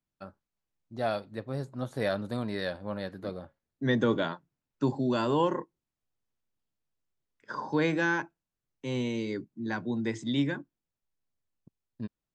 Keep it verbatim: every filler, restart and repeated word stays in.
Ah, ya, después, no sé, ah, no tengo ni idea. Bueno, ya te toca. Me toca. ¿Tu jugador juega eh, la Bundesliga?